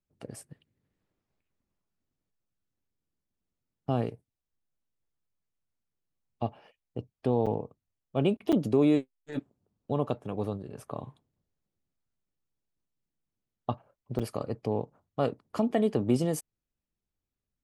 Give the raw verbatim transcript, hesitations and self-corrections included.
たですね。はい。あ、えっと、ま、リンクトインってどういうものかってのはご存知ですか？あ、ほんとですか。えっと、ま、簡単に言うとビジネス